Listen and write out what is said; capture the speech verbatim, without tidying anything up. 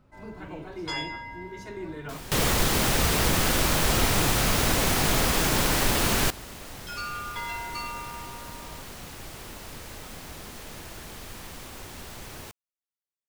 มึงพันของกะหรี่นี่มิชลินเลยเนาะ